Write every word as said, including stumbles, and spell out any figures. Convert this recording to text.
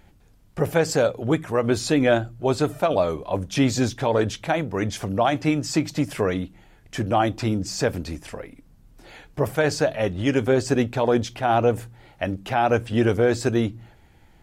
Professor Wickramasinghe was a Fellow of Jesus College, Cambridge from nineteen sixty-three to nineteen seventy-three. Professor at University College Cardiff and Cardiff University,